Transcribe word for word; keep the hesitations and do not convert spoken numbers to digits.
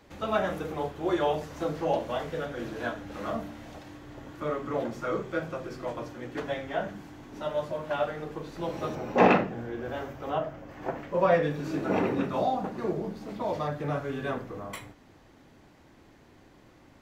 Vad händer för något då? Ja, centralbankerna höjer räntorna för att bromsa upp efter att det skapas för mycket pengar. Samma sak här inom tjugohundraåtta som höjer räntorna. Och vad är vi för situation idag? Jo, centralbankerna höjer räntorna.